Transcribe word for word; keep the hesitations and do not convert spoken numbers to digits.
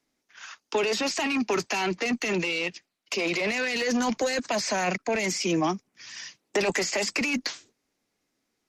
Por eso es tan importante entender que Irene Vélez no puede pasar por encima de lo que está escrito